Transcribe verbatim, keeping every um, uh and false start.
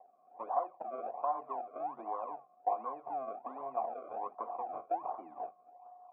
We hope to get a hybrid embryo by measuring the D N A of a particular species.